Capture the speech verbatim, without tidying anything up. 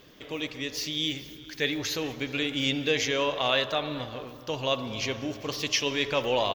Několik věcí, které už jsou v Bibli i jinde, že jo, a je tam to hlavní, že Bůh prostě člověka volá.